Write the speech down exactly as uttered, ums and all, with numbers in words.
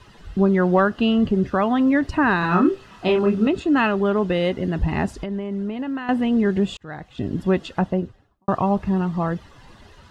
when you're working, controlling your time. And we've mentioned that a little bit in the past. And then minimizing your distractions, which I think are all kind of hard